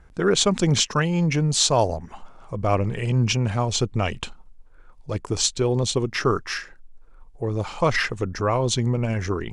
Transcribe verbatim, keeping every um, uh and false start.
There is something strange and solemn about an engine house at night, like the stillness of a church, or the hush of a drowsing menagerie.